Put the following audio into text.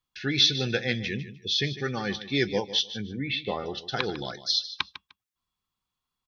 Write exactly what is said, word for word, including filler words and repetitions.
three-cylinder engine, a synchronized gearbox and restyled tail lights.